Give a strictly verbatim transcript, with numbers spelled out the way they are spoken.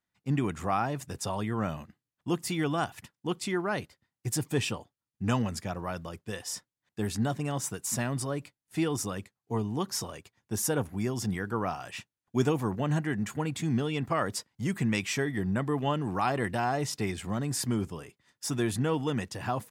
into a drive that's all your own. Look to your left. Look to your right. It's official. No one's got a ride like this. There's nothing else that sounds like, feels like, or looks like the set of wheels in your garage. With over one hundred twenty-two million parts, you can make sure your number one ride or die stays running smoothly. So there's no limit to how